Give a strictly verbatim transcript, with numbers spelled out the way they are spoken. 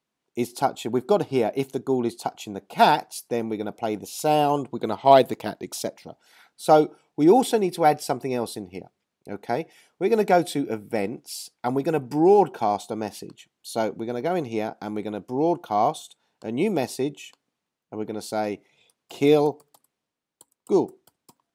is touching, we've got here, if the ghoul is touching the cat, then we're going to play the sound, we're going to hide the cat, et cetera. So we also need to add something else in here, okay? We're going to go to events and we're going to broadcast a message. So we're going to go in here and we're going to broadcast a new message and we're going to say kill ghoul.